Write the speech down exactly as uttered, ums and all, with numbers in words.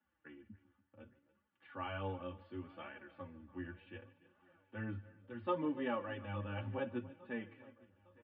A Trial of Suicide or some weird shit. There's there's some movie out right now that I went to take